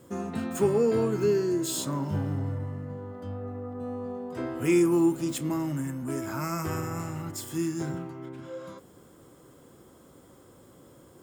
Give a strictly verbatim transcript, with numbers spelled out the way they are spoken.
for this song. We woke each morning with hearts filled